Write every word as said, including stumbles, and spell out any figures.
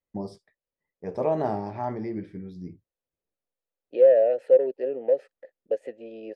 ماسك. يا ترى انا هعمل ايه بالفلوس دي؟ ياه، ثروة إيلون ماسك! بس دي